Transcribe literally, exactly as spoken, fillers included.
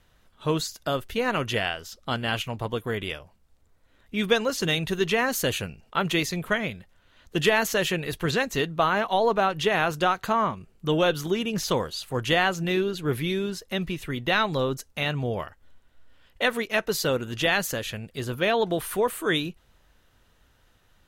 host of Piano Jazz on National Public Radio. You've been listening to The Jazz Session. I'm Jason Crane. The Jazz Session is presented by all about jazz dot com, the web's leading source for jazz news, reviews, M P three downloads, and more. Every episode of The Jazz Session is available for free